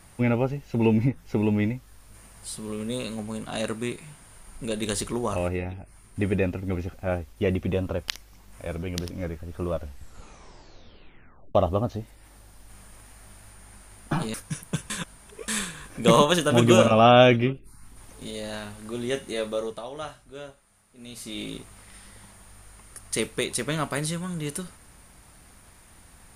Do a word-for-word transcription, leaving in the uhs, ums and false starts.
Ngomongin apa sih sebelum sebelum ini? Sebelum ini ngomongin A R B nggak dikasih keluar. Oh iya, dividend trap nggak bisa. Uh, ya dividend trap. A R B nggak bisa nggak dikasih keluar. Parah banget sih. Iya. Gak apa sih, tapi gue gimana lagi? Iya, gue lihat ya baru tau lah gue ini si C P C P ngapain sih emang dia tuh?